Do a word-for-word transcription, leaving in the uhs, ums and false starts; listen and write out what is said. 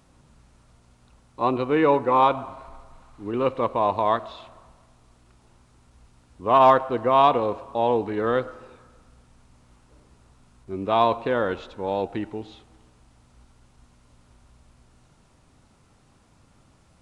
Unto thee, O God, we lift up our hearts. Thou art the God of all the earth, and thou carest for all peoples.